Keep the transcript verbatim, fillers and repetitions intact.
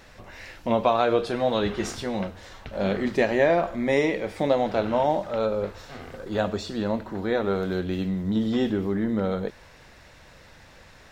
On en parlera éventuellement dans les questions euh, ultérieures, mais fondamentalement, euh, il est impossible évidemment de couvrir le, le, les milliers de volumes. Euh,